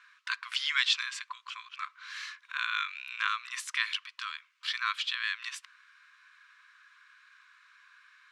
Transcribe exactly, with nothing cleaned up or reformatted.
tak výjimečné se kouknout na, na městské hřbitovy při návštěvě města.